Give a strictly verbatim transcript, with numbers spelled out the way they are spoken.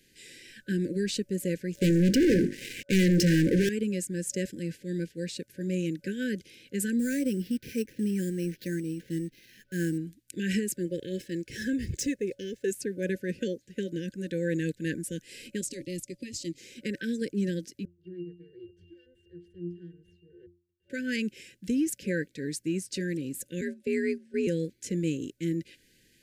Um, worship is everything we do. And um, writing is most definitely a form of worship for me. And God, as I'm writing, He takes me on these journeys. And um, my husband will often come into the office or whatever. He'll he'll knock on the door and open it, and so he'll start to ask a question. And I'll let you know, during a very intense or sometimes crying, these characters, these journeys are very real to me. And